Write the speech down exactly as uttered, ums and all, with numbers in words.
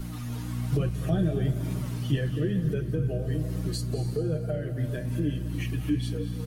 But finally, he agreed that the boy, who spoke better Arabic than he, should do so.